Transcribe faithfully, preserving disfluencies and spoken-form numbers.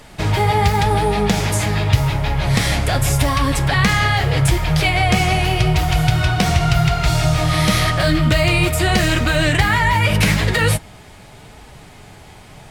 Held, dat staat buiten kijf. Een beter bereik.